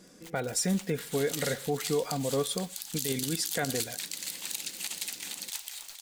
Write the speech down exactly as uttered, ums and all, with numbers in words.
Palacete fue refugio amoroso de Luis Candela.